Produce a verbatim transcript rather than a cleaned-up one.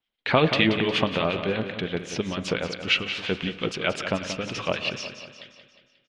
Karl Theodor von Dalberg, der letzte Mainzer Erzbischof, verblieb als Erzkanzler des Reiches.